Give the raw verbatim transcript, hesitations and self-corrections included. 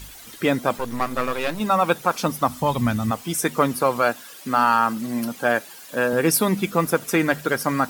wpięta pod Mandalorianina, nawet patrząc na formę, na napisy końcowe, na te rysunki koncepcyjne, które są na